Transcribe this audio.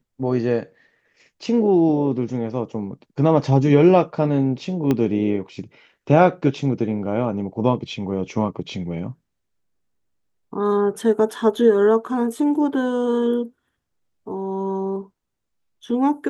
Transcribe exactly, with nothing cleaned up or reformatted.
뭐 이제 친구들 중에서 좀 그나마 자주 연락하는 친구들이 혹시 대학교 친구들인가요? 아니면 고등학교 친구예요? 중학교 친구예요? 아, 제가 자주 연락하는 친구들, 어, 중학교